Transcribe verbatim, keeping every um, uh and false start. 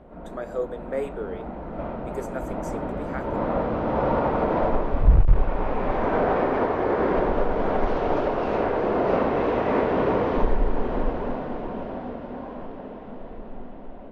to my home in Maybury because nothing seemed to be happening.